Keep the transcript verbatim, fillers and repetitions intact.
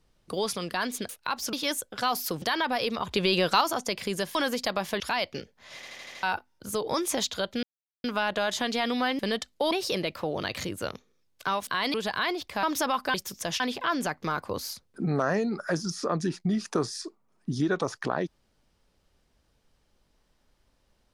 Großen und Ganzen absolut ist, rauszuholen. Dann aber eben auch die Wege raus aus der Krise, ohne sich dabei zu streiten. So unzerstritten war Deutschland ja nun mal findet nicht in der Corona-Krise. Auf eine gute Einigkeit kommt es aber auch gar nicht zu zerstört nicht an, sagt Markus. Nein, es ist an sich nicht, dass jeder das Gleiche